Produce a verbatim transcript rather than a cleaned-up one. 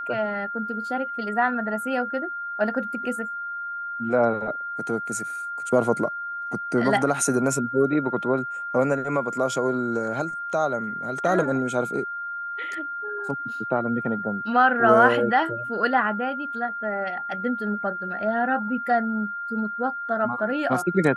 آه، كنت بتشارك في الإذاعة المدرسية وكده ولا كنت بتتكسف؟ لا لا، كنت بتكسف، كنتش بعرف اطلع. كنت لا. بفضل احسد الناس اللي فوق دي، كنت بقول هو انا ليه ما بطلعش؟ اقول هل تعلم هل تعلم اني مش عارف ايه. فترة تعلم دي كانت جامدة. مرة و واحدة في أولى إعدادي طلعت، آه، قدمت المقدمة، يا ربي كنت متوترة ما بطريقة. افتكر